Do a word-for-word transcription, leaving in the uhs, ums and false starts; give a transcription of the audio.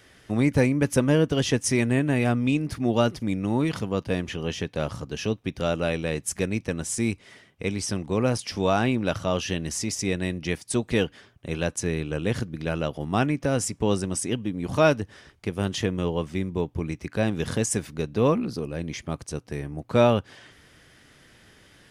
עמית, האם בצמרת רשת סי אן אן היה מין תמורת מינוי? חברת האם של רשת החדשות פיטרה הלילה את סגנית הנשיא אליסון גולס, שבועיים לאחר שנשיא סי אן אן ג'ף צוקר נאלץ ללכת בגלל הרומניטה. הסיפור הזה מסעיר במיוחד, כיוון שהם מעורבים בו פוליטיקאים וכסף גדול. זה אולי נשמע קצת מוכר.